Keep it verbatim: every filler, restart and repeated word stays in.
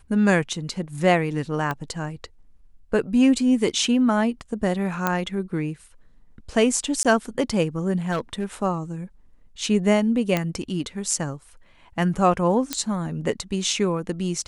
The merchant had very little appetite, but Beauty, that she might the better hide her grief, placed herself at the table and helped her father. She then began to eat herself, and thought all the time that to be sure the beast